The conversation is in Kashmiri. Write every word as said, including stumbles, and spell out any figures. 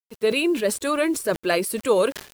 بہترین ریسٹورینٹ سپلاے سٹور۔